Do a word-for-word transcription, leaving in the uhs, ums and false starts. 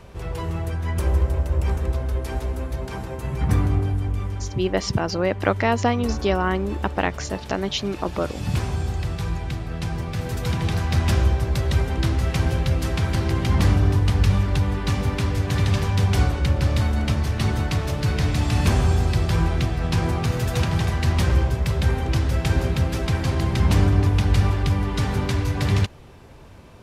Ve svazu je prokázání vzdělání a praxe v tanečním oboru.